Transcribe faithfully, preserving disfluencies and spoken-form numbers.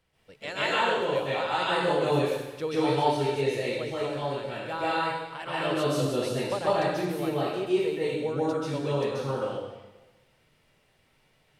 And, and I don't know if that, I don't know if Joey, Joey Halzle is a play calling kind of guy. I don't know some of those things, but I do feel like if they were to go internal,